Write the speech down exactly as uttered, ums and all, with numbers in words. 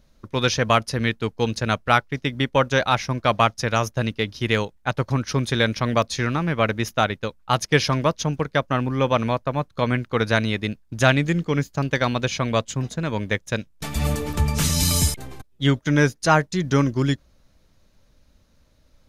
প্রদেশে বাড়ছে মৃত্যু, কমছে না প্রাকৃতিক বিপর্যয়, আশঙ্কা বাড়ছে রাজধানীকে ঘিরেও। এতক্ষণ শুনছিলেন সংবাদ শিরোনাম, এবারে বিস্তারিত। আজকের সংবাদ সম্পর্কে আপনার মূল্যবান মতামত কমেন্ট করে জানিয়ে দিন। জানিয়ে দিন কোন স্থান থেকে আমাদের সংবাদ শুনছেন এবং দেখছেন। ইউক্রেনের চারটি ড্রোন গুলি